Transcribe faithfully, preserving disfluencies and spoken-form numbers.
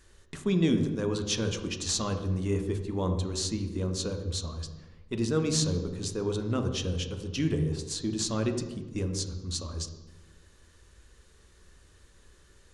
If we knew that there was a church which decided in the year fifty-one to receive the uncircumcised, it is only so because there was another church of the Judaists who decided to keep the uncircumcised.